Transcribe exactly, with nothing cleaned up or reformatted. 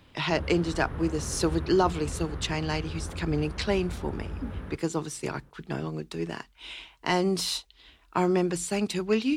had ended up with a silver, lovely silver chain lady who used to come in and clean for me because obviously I could no longer do that. And I remember saying to her, will you